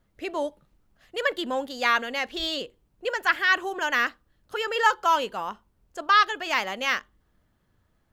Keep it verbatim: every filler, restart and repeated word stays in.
พี่บุ๊กนี่มันกี่โมงกี่ยามแล้วเนี่ยพี่นี่มันจะห้าทุ่มแล้วนะเขายังไม่เลิกกองอีกเหรอจะบ้ากันไปใหญ่แล้วเนี่ย